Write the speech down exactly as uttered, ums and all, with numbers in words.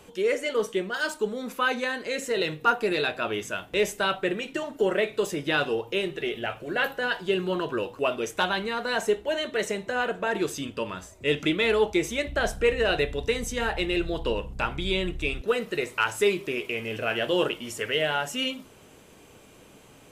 que es de los que más común fallan, es el empaque de la cabeza. Esta permite un correcto sellado entre la culata y el monobloc. Cuando está dañada se pueden presentar varios síntomas. El primero, que sientas pérdida de potencia en el motor. También que encuentres aceite en el radiador y se vea así.